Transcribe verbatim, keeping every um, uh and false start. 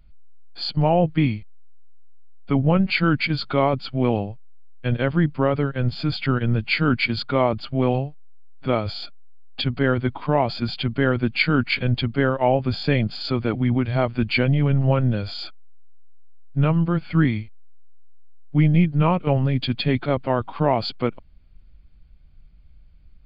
Small b. The one church is God's will, and every brother and sister in the church is God's will. Thus, to bear the cross is to bear the church and to bear all the saints so that we would have the genuine oneness. Number three. We need not only to take up our cross but